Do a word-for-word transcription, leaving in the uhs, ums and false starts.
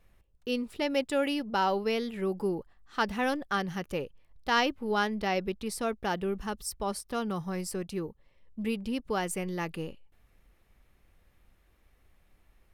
Inflammatory bowel ৰোগো সাধাৰণ আনহাতে type one ডায়েবেটিছৰ প্ৰাদুৰ্ভাৱ স্পষ্ট নহয় যদিও বৃদ্ধি পোৱা যেন লাগে।